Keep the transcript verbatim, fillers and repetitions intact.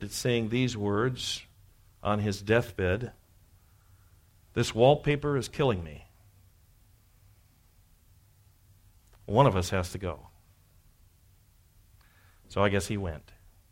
saying these words on his deathbed, "This wallpaper is killing me." One of us has to go. So I guess he went.